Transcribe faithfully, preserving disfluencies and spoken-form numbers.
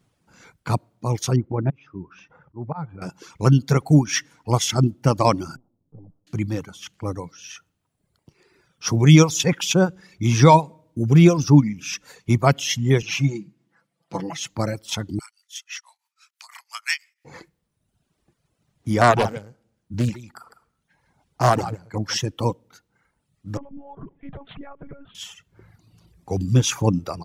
cap als aiguaneixos, l'obaga, l'entrecuix, la santa dona de les primeres clarors. S'obria el sexe i jo obria els ulls i vaig llegir per les parets sagnants i jo parlaré. I ara dic, ara que ho sé tot, de l'amor i dels lladres, com més fonda la